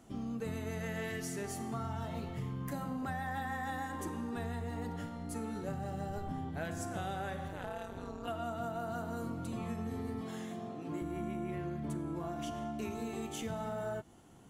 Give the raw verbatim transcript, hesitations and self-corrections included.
This is my commandment, to love as I have loved you. Kneel to wash each other.